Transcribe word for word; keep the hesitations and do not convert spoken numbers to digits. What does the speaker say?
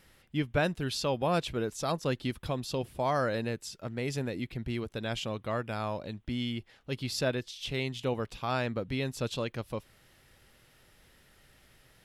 you've been through so much, but it sounds like you've come so far, and it's amazing that you can be with the National Guard now and be, like you said, it's changed over time, but be in such like a